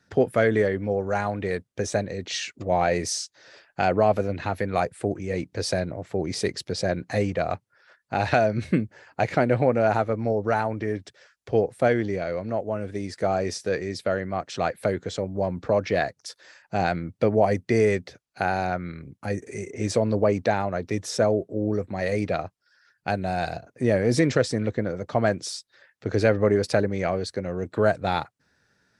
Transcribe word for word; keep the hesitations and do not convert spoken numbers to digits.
portfolio more rounded percentage wise, uh, rather than having like forty-eight percent or forty-six percent A D A. Um, I kind of want to have a more rounded portfolio. I'm not one of these guys that is very much like focus on one project. Um, but what I did um, I is on the way down, I did sell all of my A D A. And, uh, you know, it was interesting looking at the comments because everybody was telling me I was going to regret that.